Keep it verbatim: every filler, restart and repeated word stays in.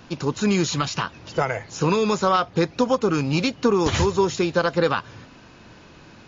突入しました。来たね。その重さはペットボトルにリットルを想像していただければ